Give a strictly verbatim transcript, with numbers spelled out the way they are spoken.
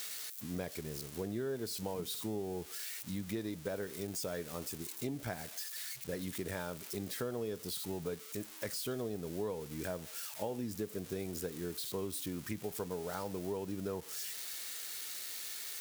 mechanism. When you're in a smaller school, you get a better insight onto the impact that you can have internally at the school, but externally in the world. You have all these different things that you're exposed to, people from around the world, even though